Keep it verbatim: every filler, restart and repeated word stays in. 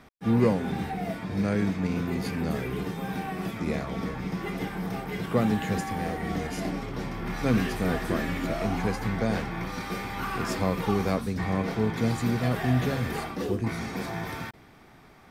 Wrong. No means no. The album. It's quite an interesting album, this. No means no, quite an interesting band. It's hardcore without being hardcore, jazzy without being jazz. What is it?